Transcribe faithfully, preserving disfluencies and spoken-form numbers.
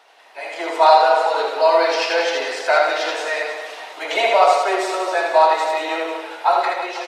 Thank you, Father, for the glorious church He establishes in. We give our spirits, souls and bodies to you unconditionally.